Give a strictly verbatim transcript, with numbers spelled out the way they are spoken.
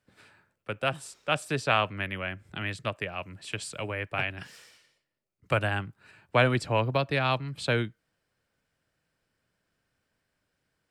But that's that's this album anyway. I mean, it's not the album. It's just a way of buying it. But um, why don't we talk about the album? So